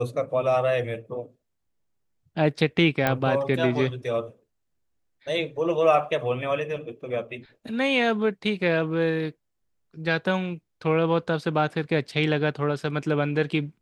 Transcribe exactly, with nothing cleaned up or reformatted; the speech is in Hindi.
उसका कॉल आ रहा है मेरे को। अच्छा ठीक है, आप तो बात और कर क्या बोल लीजिए। रहे थे और? नहीं, बोलो बोलो, आप क्या बोलने वाले थे कुछ तो भी आप ही। नहीं अब ठीक है, अब जाता हूँ। थोड़ा बहुत आपसे बात करके अच्छा ही लगा, थोड़ा सा मतलब अंदर की